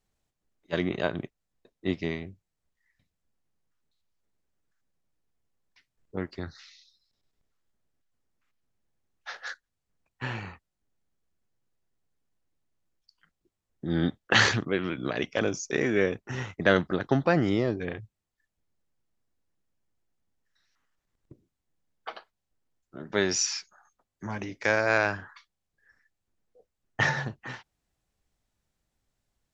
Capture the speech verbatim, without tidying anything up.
Y alguien, alguien- y que, porque, mm, pues, marica, no sé, güey. Y también por la compañía, güey. Pues, marica,